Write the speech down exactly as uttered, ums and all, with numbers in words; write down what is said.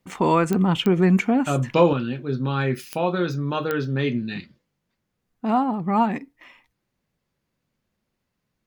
for as a matter of interest? Uh, Bowen. It was my father's mother's maiden name. Ah, right.